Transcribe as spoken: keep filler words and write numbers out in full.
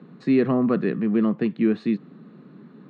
C at home, but I mean, we don't think U S C's